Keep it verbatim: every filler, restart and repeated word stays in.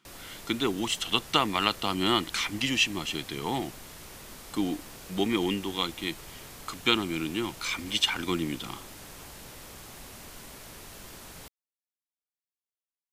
근데 옷이 젖었다 말랐다 하면 감기 조심하셔야 돼요. 그 몸의 온도가 이렇게 급변하면은요 감기 잘 걸립니다.